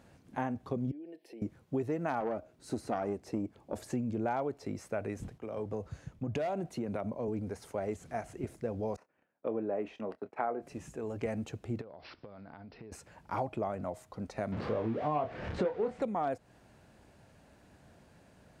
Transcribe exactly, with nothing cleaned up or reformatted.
and community within our society of singularities, that is the global modernity. And I'm owing this phrase as if there was a relational totality still again to Peter Osborne and his outline of contemporary art. So Ostermeyer's